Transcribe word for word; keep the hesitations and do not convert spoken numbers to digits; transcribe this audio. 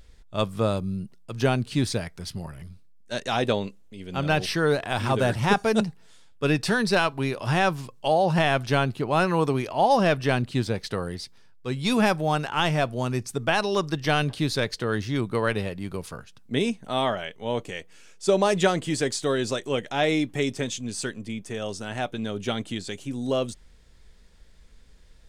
of um, of John Cusack this morning. I don't even know. I'm not sure how either. that happened, but it turns out we have all have John Cusack. Well, I don't know whether we all have John Cusack stories, but you have one, I have one. It's the battle of the John Cusack stories. You go right ahead. You go first. Me? All right. Well, okay. So my John Cusack story is like, look, I pay attention to certain details, and I happen to know John Cusack. He loves